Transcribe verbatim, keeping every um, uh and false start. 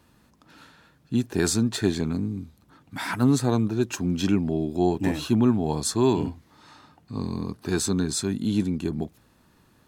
이 대선 체제는 많은 사람들의 중지를 모으고 또 네. 힘을 모아서 음. 어, 대선에서 이기는 게 목,